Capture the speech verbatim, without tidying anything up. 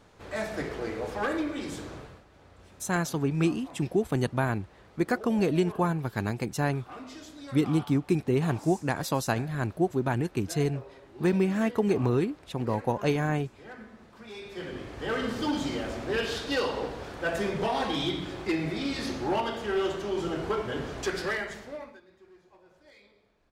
Xa so với Mỹ, Trung Quốc và Nhật Bản về các công nghệ liên quan và khả năng cạnh tranh, Viện Nghiên cứu Kinh tế Hàn Quốc đã so sánh Hàn Quốc với ba nước kể trên về mười hai công nghệ mới, trong đó có a i.